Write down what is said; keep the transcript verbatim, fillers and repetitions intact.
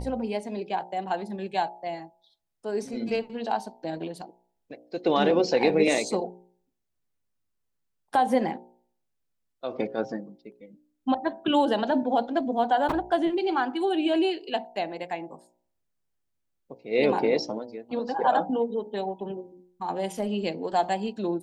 चलो भैया से मिलके आते हैं, भाभी से मिलके आते हैं, तो इसलिए फिर जा सकते हैं अगले साल। तो तुम्हारे वो सगे भैया है क्या? कजिन है। ओके कजिन, ठीक है। मतलब क्लोज है, मतलब बहुत मतलब बहुत ज्यादा, मतलब कजिन भी नहीं मानती, वो रियली लगता है मेरे काइंड ऑफ। ओके ओके समझ गया, कि वो ज्यादा क्लोज होते हो तुम लोग। हाँ वैसा ही है वो, ज्यादा ही क्लोज